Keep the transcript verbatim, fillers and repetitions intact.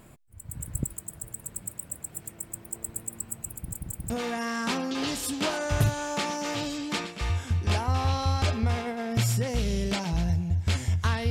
Around this world, Lord mercy, Lord, I